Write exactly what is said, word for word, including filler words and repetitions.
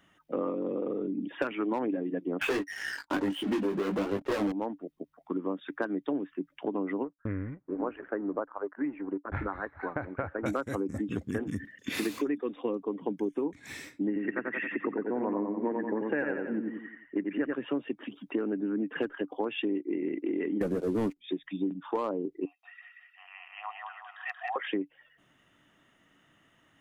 Euh, sagement, il a, il a bien fait, a décidé de, de, d'arrêter un moment pour, pour, pour que le vent se calme et tombe, c'était trop dangereux. Mmh. Et moi, j'ai failli me battre avec lui, je voulais pas qu'il arrête, quoi. Donc, j'ai failli me battre avec lui sur scène. Je l'ai collé contre, contre un poteau, mais j'ai pas fait complètement dans le moment du concert. Et puis après ça, on s'est plus quitté, on est devenus très très proches et, et, et il avait raison, je me suis excusé une fois et, et, et on est très très proches et